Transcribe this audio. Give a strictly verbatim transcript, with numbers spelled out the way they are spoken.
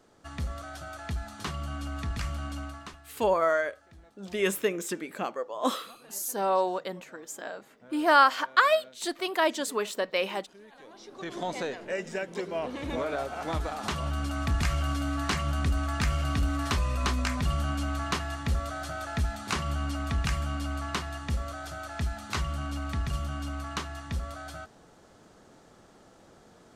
for these things to be comparable. So intrusive. Yeah, I j- think I just wish that they had... C'est français. Exactement. Voilà, point barre.